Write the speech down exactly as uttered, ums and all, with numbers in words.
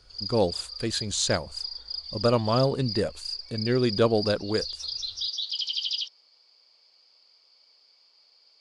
gulf facing south, about a mile in depth and nearly double that width.